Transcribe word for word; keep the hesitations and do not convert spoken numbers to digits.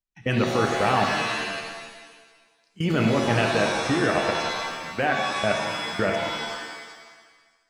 in the first round. Even looking at that superior offense, that, that's dreadful.